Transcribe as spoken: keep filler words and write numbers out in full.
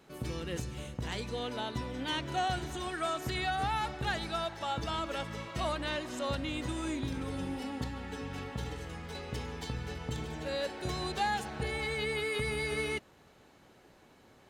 Flores, traigo la luna con su rocío, traigo palabras con el sonido y luz de tu destino.